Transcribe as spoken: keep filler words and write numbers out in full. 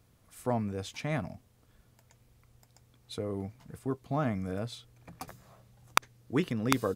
from this channel. So if we're playing this, we can leave our